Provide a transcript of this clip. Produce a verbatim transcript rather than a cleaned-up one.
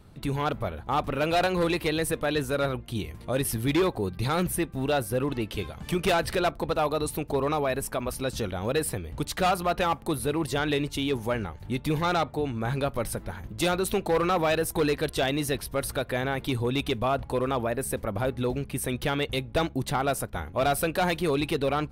त्योहार पर आप रंगारंग होली खेलने से पहले जरा रुकिए और इस वीडियो को ध्यान से पूरा जरूर देखिएगा, क्योंकि आजकल आपको पता होगा दोस्तों कोरोना वायरस का मसला चल रहा है और ऐसे में कुछ खास बातें आपको जरूर जान लेनी चाहिए, वरना ये त्योहार आपको महंगा पड़ सकता है। जी हाँ दोस्तों, कोरोना वायरस को लेकर चाइनीज एक्सपर्ट्स का कहना है कि होली के बाद कोरोना वायरस से प्रभावित लोगों की संख्या में एकदम उछाल आ सकता है और आशंका है कि होली के दौरान